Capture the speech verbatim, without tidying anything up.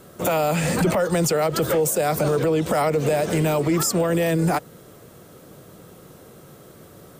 Uh, departments are up to full staff, and we're really proud of that. You know, we've sworn in